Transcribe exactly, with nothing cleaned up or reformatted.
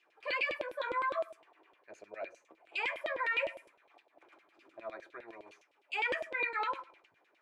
Can I get some summer rolls? And some rice. And some rice. And I like spring rolls. And a spring roll.